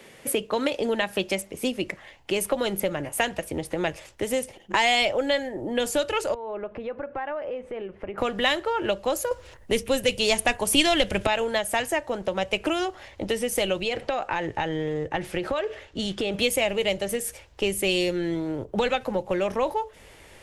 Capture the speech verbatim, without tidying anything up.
se come en una fecha específica, que es como en Semana Santa, si no estoy mal. Entonces, eh, una, nosotros, o lo que yo preparo es el frijol blanco, lo cozo, después de que ya está cocido, le preparo una salsa con tomate crudo, entonces se lo vierto al, al, al frijol y que empiece a hervir, entonces que se mmm, vuelva como color rojo.